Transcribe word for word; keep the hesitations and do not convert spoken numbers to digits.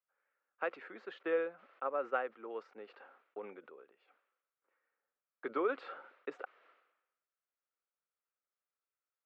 Halt die Füße still, aber sei bloß nicht ungeduldig. Geduld ist